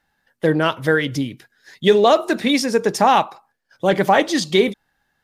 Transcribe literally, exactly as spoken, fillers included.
They're not very deep. You love the pieces at the top. Like if I just gave